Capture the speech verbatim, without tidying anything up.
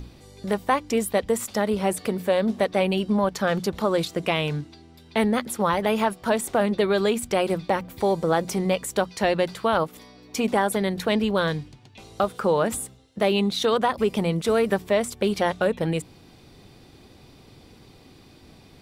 The fact is that the study has confirmed that they need more time to polish the game. And that's why they have postponed the release date of Back four Blood to next October twelfth, two thousand twenty-one. Of course, they ensure that we can enjoy the first beta open this